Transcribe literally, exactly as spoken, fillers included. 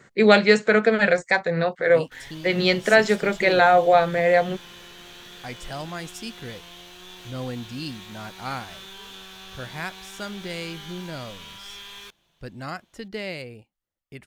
igual yo espero que me rescaten, ¿no? Pero de mientras yo creo que el agua me haría mucho. I tell my secret. No, indeed, not I. Perhaps someday, who knows? But not today. It